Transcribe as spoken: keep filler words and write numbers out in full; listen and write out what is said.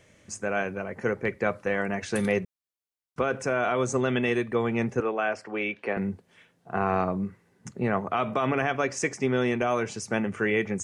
that I that I could have picked up there and actually made. But uh, I was eliminated going into the last week, and um, you know I'm, I'm going to have like sixty million dollars to spend in free agency.